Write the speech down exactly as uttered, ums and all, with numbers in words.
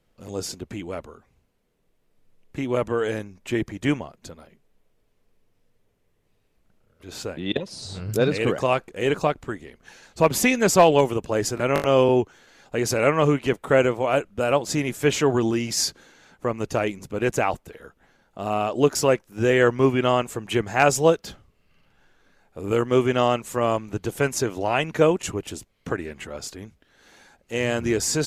and listen to Pete Weber. Pete Weber and J P Dumont tonight. Just saying. Yes, mm-hmm. that is eight correct. O'clock, eight o'clock pregame. So I'm seeing this all over the place, and I don't know, like I said, I don't know who to give credit for. I, I don't see any official release from the Titans, but it's out there. Uh, looks like they are moving on from Jim Haslett. They're moving on from the defensive line coach, which is pretty interesting, and the assistant